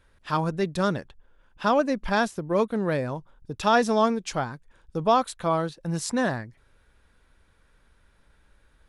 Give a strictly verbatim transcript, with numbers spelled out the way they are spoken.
How had they done it? How had they passed the broken rail, the ties along the track, the boxcars, and the snag?